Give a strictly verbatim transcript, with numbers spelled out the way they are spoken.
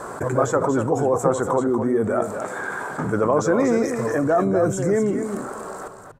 את מה שהקדוש ברוך הוא רצה שכל יהודי ידע. ודבר שני, הם גם מייצגים